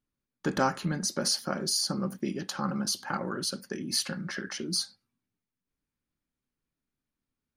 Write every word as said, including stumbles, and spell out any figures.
The document specifies some of the autonomous powers of the Eastern churches.